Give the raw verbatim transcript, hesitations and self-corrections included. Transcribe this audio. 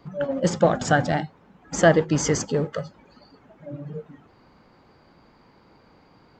Spots आ जाए सारे pieces के ऊपर।